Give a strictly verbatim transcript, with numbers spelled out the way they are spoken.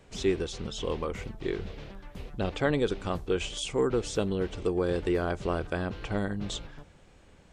See this in the slow motion view. Now turning is accomplished sort of similar to the way the iFly Vamp turns,